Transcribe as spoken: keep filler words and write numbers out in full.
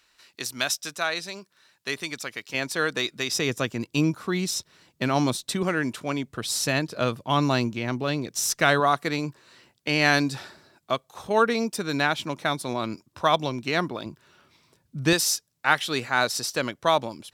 is mestizing. They think it's like a cancer. They they say it's like an increase in almost two hundred twenty percent of online gambling. It's skyrocketing. And according to the National Council on Problem Gambling, this actually has systemic problems.